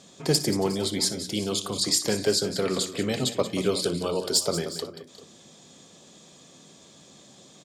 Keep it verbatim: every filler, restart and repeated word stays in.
testimonios bizantinos consistentes entre los primeros papiros del Nuevo Testamento.